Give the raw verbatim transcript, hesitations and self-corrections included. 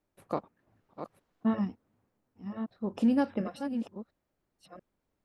か。あ、はい。いや、そう、気になってました。何を